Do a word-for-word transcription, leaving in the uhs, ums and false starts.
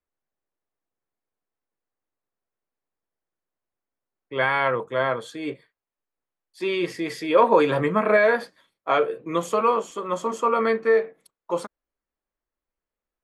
Claro, claro, sí. Sí, sí, sí. Ojo, y las mismas redes, ah, no solo, so- no son solamente cosas